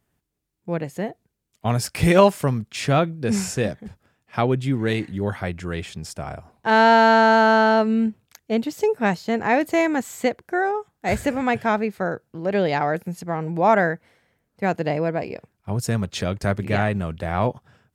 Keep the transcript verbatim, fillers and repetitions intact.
What is it? On a scale from chug to sip, how would you rate your hydration style? Um, interesting question. I would say I'm a sip girl. I sip on my coffee for literally hours and sip on water throughout the day. What about you? I would say I'm a chug type of guy, yeah. no doubt.